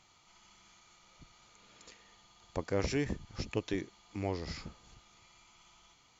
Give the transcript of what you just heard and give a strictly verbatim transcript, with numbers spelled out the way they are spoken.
покажи что ты можешь.